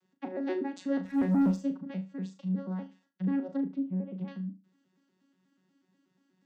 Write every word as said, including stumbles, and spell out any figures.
I remember to have heard music when I first came to life, and I would like to hear it again.